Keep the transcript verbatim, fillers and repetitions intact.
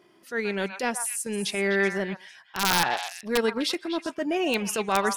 for, you know, desks and chairs. And uh, we were like, we should come up with a name. So while we're